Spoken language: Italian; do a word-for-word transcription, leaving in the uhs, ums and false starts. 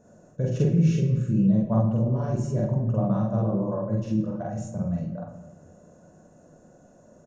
Percepisce infine quanto ormai sia conclamata la loro reciproca estraneità.